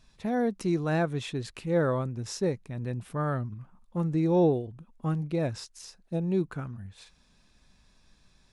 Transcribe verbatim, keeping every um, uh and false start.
Charity lavishes care on the sick and infirm, on the old, on guests and newcomers.